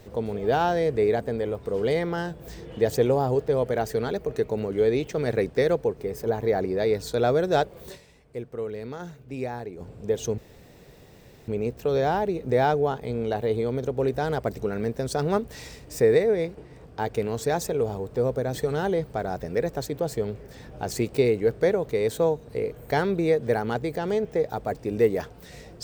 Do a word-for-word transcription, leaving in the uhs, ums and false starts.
comunidades, de ir a atender los problemas, de hacer los ajustes operacionales, porque como yo he dicho, me reitero, porque esa es la realidad y eso es la verdad, el problema diario del suministro de, de agua en la región metropolitana, particularmente en San Juan, se debe a que no se hacen los ajustes operacionales para atender esta situación. Así que yo espero que eso eh, cambie dramáticamente a partir de ya.